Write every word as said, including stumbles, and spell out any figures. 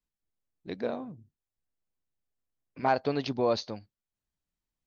Legal. Maratona de Boston.